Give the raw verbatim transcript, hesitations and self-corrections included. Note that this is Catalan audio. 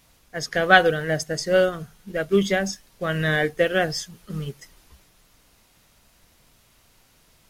Excavar durant l'estació de pluges, quan el terra és humit.